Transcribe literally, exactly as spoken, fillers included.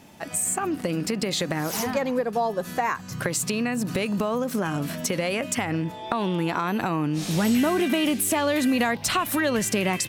That's something to dish about. You're getting rid of all the fat. Christina's Big Bowl of Love, today at ten, only on OWN. When motivated sellers meet our tough real estate experts,